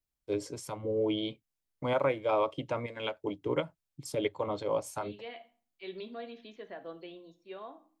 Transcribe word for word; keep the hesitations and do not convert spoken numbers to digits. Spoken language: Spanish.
Entonces está muy, muy arraigado aquí también en la cultura, se le conoce bastante. Sigue el mismo edificio, o sea, donde inició